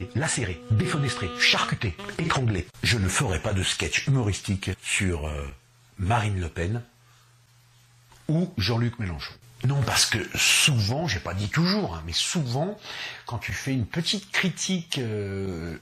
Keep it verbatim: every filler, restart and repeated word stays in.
lacéré, défenestré, charcuté, étranglé. Je ne ferai pas de sketch humoristique sur euh, Marine Le Pen ou Jean-Luc Mélenchon. Non, parce que souvent, j'ai pas dit toujours, hein, mais souvent, quand tu fais une petite critique euh,